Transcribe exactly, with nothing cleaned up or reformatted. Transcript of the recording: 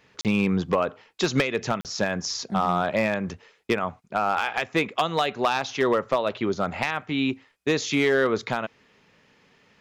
teams, but just made a ton of sense. Mm-hmm. Uh, and, you know, uh, I, I think unlike last year where it felt like he was unhappy, this year it was kind of